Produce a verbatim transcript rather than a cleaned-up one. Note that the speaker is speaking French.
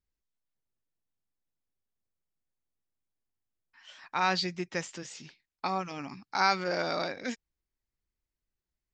Ah, je déteste aussi. Oh là là. Ah bah, ouais.